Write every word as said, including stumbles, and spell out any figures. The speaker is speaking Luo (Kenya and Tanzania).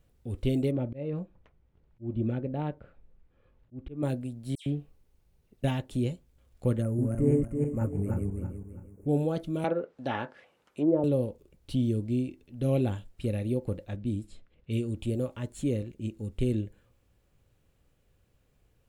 otende mabeyo, udi mag dak, ute mag ji dakie koda ute mag welo. Kuom wach mar dak, inyalo tiyo gi dola piero ariyo kod abich e otieno achiel e otel